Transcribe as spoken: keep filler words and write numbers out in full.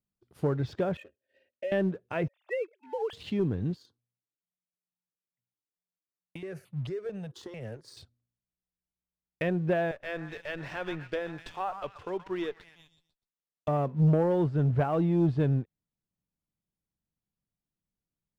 for discussion. And I think most humans, if given the chance, and uh, and and having been taught appropriate uh, morals and values and